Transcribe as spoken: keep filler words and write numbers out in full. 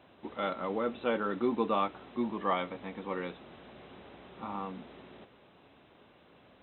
a, a website or a Google Doc, Google Drive, I think is what it is. Um,